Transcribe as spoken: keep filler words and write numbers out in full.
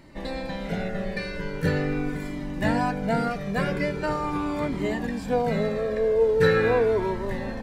Knock, knock, knocking on heaven's door.